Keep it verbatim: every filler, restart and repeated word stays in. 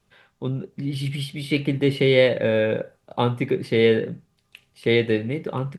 Onun hiçbir, hiçbir şekilde şeye e, antika şeye şeye de neydi?